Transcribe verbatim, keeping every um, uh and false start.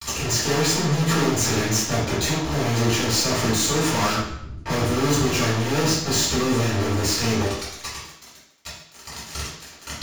can scarcely be coincidence that the two players which have suffered so far are those which are nearest the stove end of the stable.